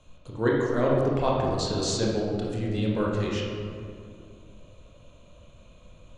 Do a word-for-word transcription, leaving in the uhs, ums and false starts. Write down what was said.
The great crowd of the populace had assembled to view the embarkation.